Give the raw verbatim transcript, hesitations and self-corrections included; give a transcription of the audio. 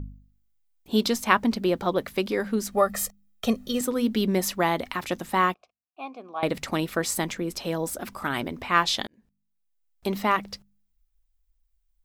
He just happened to be a public figure whose works can easily be misread after the fact and in light of twenty-first century tales of crime and passion. In fact,